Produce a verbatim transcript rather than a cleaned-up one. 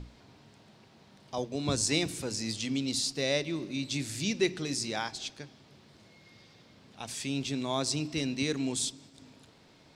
algumas ênfases de ministério e de vida eclesiástica, a fim de nós entendermos